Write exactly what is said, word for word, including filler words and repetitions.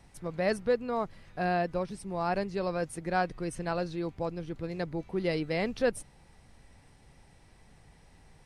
smo bezbedno. E, došli smo u Aranđelovac, grad koji se nalazi u podnožju planina Bukulja i Venčac.